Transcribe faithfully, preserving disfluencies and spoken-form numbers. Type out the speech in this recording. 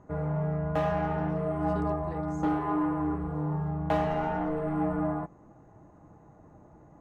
Philiplex.